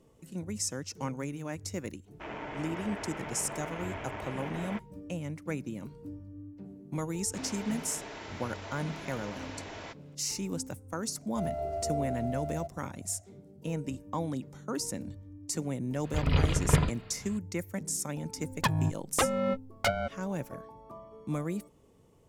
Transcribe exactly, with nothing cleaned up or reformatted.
research on radioactivity, leading to the discovery of polonium and radium. Marie's achievements were unparalleled. She was the first woman to win a Nobel Prize and the only person to win Nobel Prizes in two different scientific fields. However, Marie